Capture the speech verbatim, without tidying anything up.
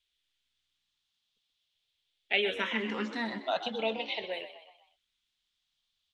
ايوه صح، انت قلت انه اكيد قريب من حلوان.